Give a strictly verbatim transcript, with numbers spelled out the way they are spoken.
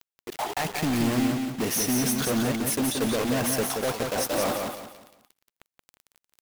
Accumuler des sinistres maritimes se bornaient à ces trois catastrophes.